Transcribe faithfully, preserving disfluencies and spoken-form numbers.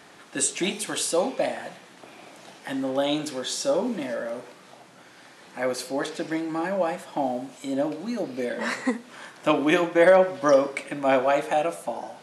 The streets were so bad and the lanes were so narrow, I was forced to bring my wife home in a wheelbarrow. The wheelbarrow broke and my wife had a fall.